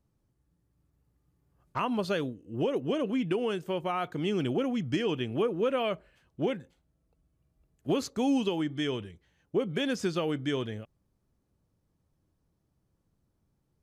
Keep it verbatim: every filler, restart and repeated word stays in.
I'm gonna say, what what are we doing for, for our community? What are we building? What what are what what schools are we building? What businesses are we building?